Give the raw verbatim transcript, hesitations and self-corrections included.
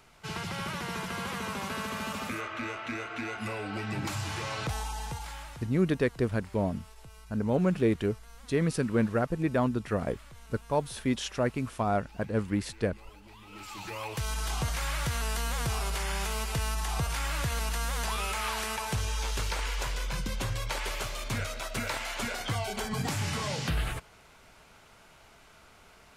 The new detective had gone, and a moment later, Jameson went rapidly down the drive, the cob's feet striking fire at every step.